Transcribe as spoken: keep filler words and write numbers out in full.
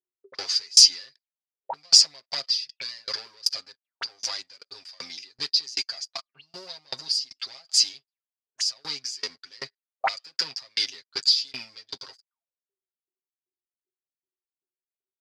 profesie, cumva să mă bat și pe rolul ăsta de provider în familie. De ce zic asta? Nu am avut situații sau exemple, atât în familie cât și în mediul profesional,